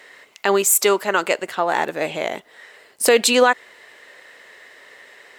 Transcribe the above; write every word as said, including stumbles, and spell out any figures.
and we still cannot get the color out of her hair. So do you like